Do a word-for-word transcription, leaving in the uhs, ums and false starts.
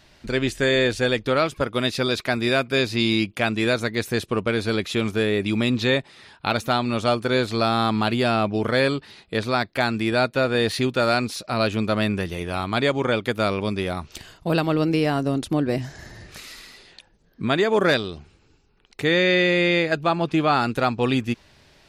Entrevistes electorals per conèixer les candidates i candidats d'aquestes properes eleccions de diumenge. Ara està amb nosaltres la Maria Borrell, és la candidata de Ciutadans a l'Ajuntament de Lleida. Maria Borrell, què tal? Bon dia. Hola, molt bon dia. Doncs molt bé. Maria Borrell, què et va motivar a entrar en política?